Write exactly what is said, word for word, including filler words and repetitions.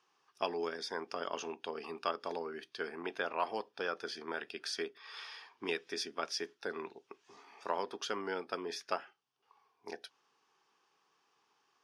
alueeseen tai asuntoihin tai taloyhtiöihin, miten rahoittajat esimerkiksi miettisivät sitten rahoituksen myöntämistä. Et